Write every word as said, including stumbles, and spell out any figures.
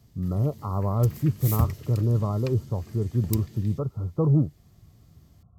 میں آواز کی شناخت کرنے والے اس سافٹ ویئر کی درستگی پر سرزد ہوں۔